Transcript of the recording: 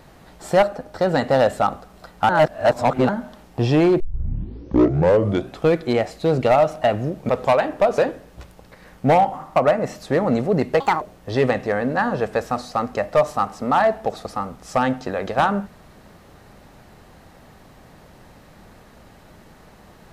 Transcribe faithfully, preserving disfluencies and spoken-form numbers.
Certes, très intéressante. En j'ai pas mal de trucs et astuces grâce à vous. Pas de problème, pas ça. Mon problème est situé au niveau des pectoraux. J'ai vingt et un ans, je fais cent soixante-quatorze centimètres pour soixante-cinq kilogrammes.